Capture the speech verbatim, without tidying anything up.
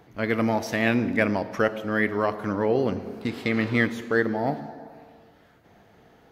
I got them all sanded, got them all prepped and ready to rock and roll, and he came in here and sprayed them all.